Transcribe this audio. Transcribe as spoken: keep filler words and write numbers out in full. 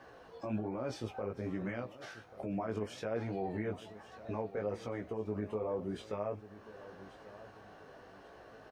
ambulâncias para atendimento, com mais oficiais envolvidos na operação em todo o litoral do estado.